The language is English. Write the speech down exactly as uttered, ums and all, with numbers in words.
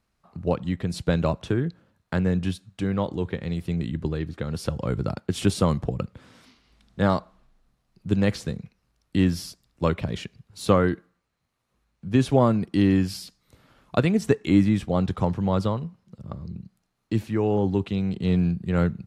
what you can spend up to, and then just do not look at anything that you believe is going to sell over that. It's just so important. Now, the next thing is location. So this one is, I think it's the easiest one to compromise on. Um, if you're looking in, you know,